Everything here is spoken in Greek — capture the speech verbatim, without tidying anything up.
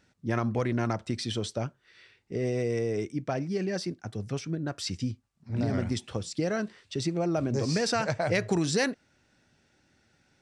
για να μπορεί να αναπτύξει σωστά. Ε, η παλιή ελέαση να το δώσουμε να ψηθεί. Ναι. Με τη στοσκέρα και εσύ βάλαμε το μέσα, έκρουζεν.